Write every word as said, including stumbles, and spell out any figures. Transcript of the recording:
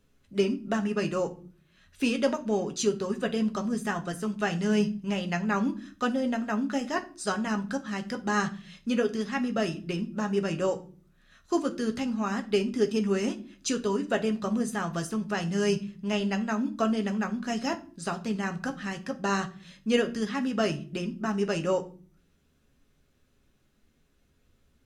đến ba mươi bảy độ. Phía Đông Bắc Bộ, chiều tối và đêm có mưa rào và dông vài nơi, ngày nắng nóng, có nơi nắng nóng gay gắt, gió Nam cấp hai, cấp ba, nhiệt độ từ hai mươi bảy đến ba mươi bảy độ. Khu vực từ Thanh Hóa đến Thừa Thiên Huế, chiều tối và đêm có mưa rào và dông vài nơi, ngày nắng nóng, có nơi nắng nóng gay gắt, gió Tây Nam cấp hai, cấp ba, nhiệt độ từ hai mươi bảy đến ba mươi bảy độ.